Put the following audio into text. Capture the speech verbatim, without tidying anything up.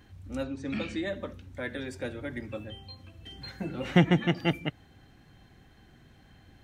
नज्म सिंपल सी है पर टाइटल इसका जो है डिम्पल है।